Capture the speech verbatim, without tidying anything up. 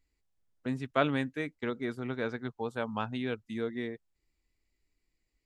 Principalmente creo que eso es lo que hace que el juego sea más divertido que